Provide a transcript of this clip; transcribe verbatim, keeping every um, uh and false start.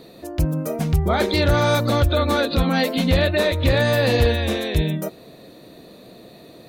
Wajiro kotongo somai kijede ke